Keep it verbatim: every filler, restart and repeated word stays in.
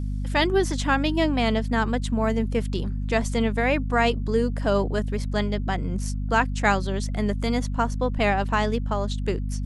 The friend was a charming young man of not much more than fifty, dressed in a very bright blue coat with resplendent buttons, black trousers, and the thinnest possible pair of highly polished boots.